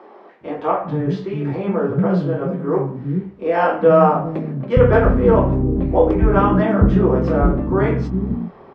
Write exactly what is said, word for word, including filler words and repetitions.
and talk to Steve Hamer, the president of the group, and uh, get a better feel of what we do down there too. It's a great